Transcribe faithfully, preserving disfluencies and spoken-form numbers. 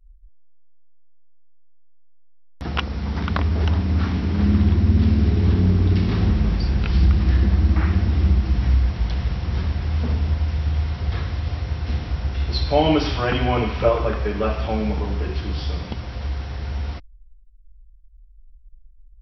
This poem is for anyone who felt like they left home a little bit too soon.